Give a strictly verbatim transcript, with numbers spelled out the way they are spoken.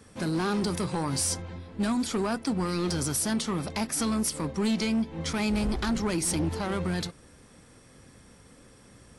The land of the horse, known throughout the world as a centre of excellence for breeding, training and racing thoroughbred